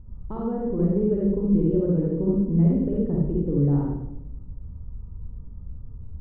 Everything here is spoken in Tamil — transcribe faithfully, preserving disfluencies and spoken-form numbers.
அவர் குழந்தைகளுக்கும் பெரியவர்களுக்கும் நடிப்பை கற்பித்துள்ளார்.